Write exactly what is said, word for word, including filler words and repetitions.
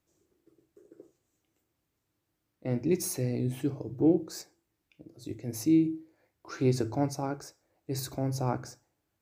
And let's say sur box, as you can see, create a contact. This contact